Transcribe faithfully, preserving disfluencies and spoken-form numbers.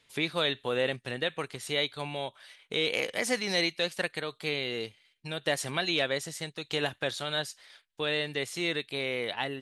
fijo el poder emprender porque sí hay como eh, e- ese dinerito extra creo que no te hace mal y a veces siento que las personas pueden decir que al